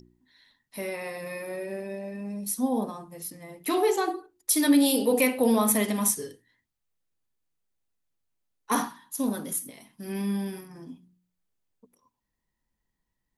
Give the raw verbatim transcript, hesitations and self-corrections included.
へえ、そうなんですね。京平さん、ちなみにご結婚はされてます？あ、そうなんですね。うーん。